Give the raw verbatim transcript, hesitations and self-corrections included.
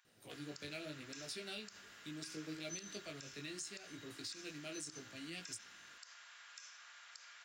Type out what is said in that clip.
Código Penal a nivel nacional y nuestro reglamento para la tenencia y protección de animales de compañía que